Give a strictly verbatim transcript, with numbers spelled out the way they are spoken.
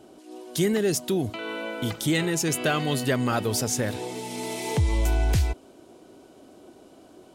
¿Quién eres tú y quiénes estamos llamados a ser?